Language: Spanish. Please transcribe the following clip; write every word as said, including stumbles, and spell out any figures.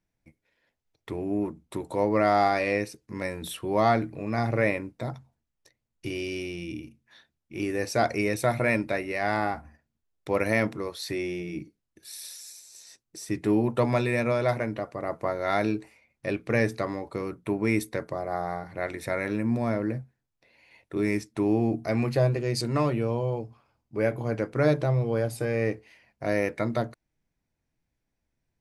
Tú, tú cobras es mensual una renta y, y de esa, y esa renta ya, por ejemplo, si, si tú tomas el dinero de la renta para pagar el préstamo que tuviste para realizar el inmueble, tú, dices- tú, hay mucha gente que dice, no, yo voy a coger este préstamo, voy a hacer eh, tanta